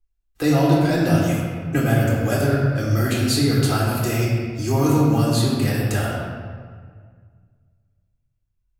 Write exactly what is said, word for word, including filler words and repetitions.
They all depend on you. No matter the weather, emergency, or time of day, you're the ones who get it done.